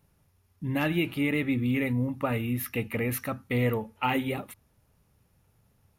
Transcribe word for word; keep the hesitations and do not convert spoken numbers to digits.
Nadie quiere vivir en un país que crezca pero haya